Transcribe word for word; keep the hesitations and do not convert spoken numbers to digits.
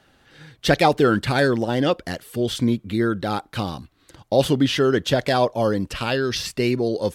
Check out their entire lineup at full sneak gear dot com. Also be sure to check out our entire stable of